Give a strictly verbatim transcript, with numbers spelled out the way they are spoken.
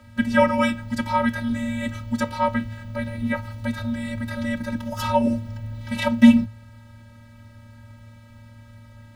ไปเที่ยวด้วยกูจะพาไปทะเลกูจะพาไปไปไหนอ่ะไปทะเลไปทะเลไปทะเลภูเขาไปแคมปิ้ง